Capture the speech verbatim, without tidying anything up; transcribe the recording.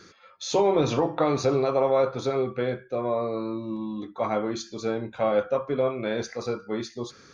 Soomes Rukal sel nädalavahetusel peetaval kahevõistluse M K etapil on eestlased võistlust